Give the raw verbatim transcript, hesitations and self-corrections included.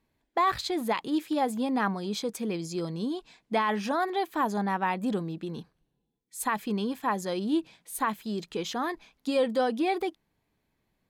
بخش ضعیفی از یه نمایش تلویزیونی در ژانر فضانوردی رو می‌بینیم. سفینه فضایی، سفیرکشان گرداگرد